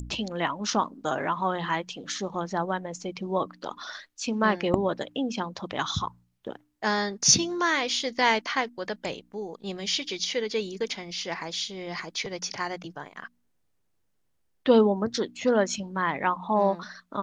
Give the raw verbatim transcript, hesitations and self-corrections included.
挺凉爽的，然后也还挺适合在外面 city walk 的。清迈给我的印象特别好。对，嗯，清迈是在泰国的北部，你们是只去了这一个城市，还是还去了其他的地方呀？对，我们只去了清迈，然后，嗯